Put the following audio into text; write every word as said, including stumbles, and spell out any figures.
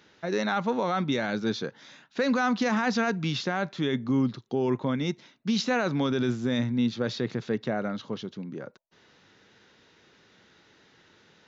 این حرفا واقعا بی‌ارزشه. فکر می‌کنم که هر چقدر بیشتر توی گولد غور کنید بیشتر از مدل ذهنیش و شکل فکر کردنش خوشتون بیاد.